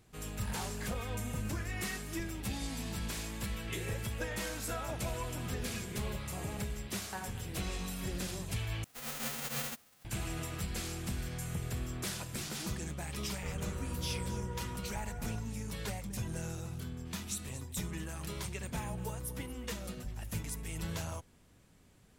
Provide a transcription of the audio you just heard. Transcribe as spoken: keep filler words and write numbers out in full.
I'll come with you if there's a hole in your heart I can fill. I've been looking about trying to reach you, try to bring you back to love. You spent too long thinking about what's been done. I think it's been long.